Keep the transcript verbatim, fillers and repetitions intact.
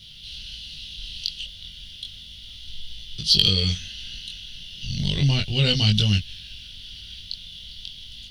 It's uh, what am I? What am I doing?